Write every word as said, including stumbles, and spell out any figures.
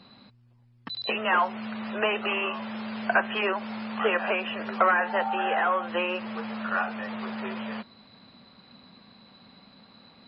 You know, maybe a few till your patient arrives at the L Z.